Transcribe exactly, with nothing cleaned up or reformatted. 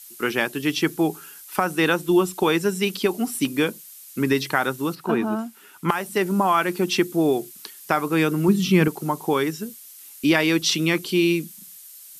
projeto de, tipo, fazer as duas coisas e que eu consiga me dedicar às duas coisas. Uhum. Mas teve uma hora que eu, tipo, tava ganhando muito dinheiro com uma coisa. E aí eu tinha que